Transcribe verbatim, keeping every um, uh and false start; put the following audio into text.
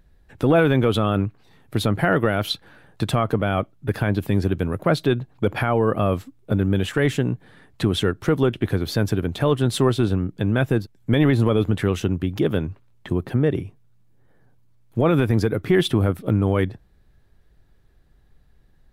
The letter then goes on for some paragraphs to talk about the kinds of things that have been requested, the power of an administration to assert privilege because of sensitive intelligence sources and, and methods, many reasons why those materials shouldn't be given to a committee. One of the things that appears to have annoyed